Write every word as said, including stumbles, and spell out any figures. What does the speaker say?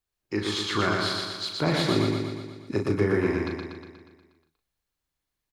is stressed, especially at the very end.